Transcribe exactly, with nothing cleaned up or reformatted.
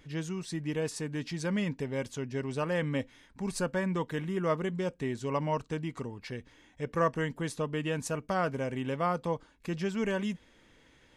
Gesù si diresse decisamente verso Gerusalemme, pur sapendo che lì lo avrebbe atteso la morte di croce. E proprio in questa obbedienza al Padre ha rilevato che Gesù realizza